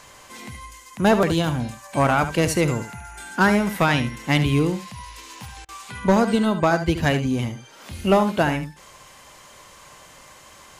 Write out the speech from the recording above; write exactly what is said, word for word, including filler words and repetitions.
मैं बढ़िया हूँ और आप कैसे हो? I am fine and you? बहुत दिनों बाद दिखाई दिए हैं। Long time.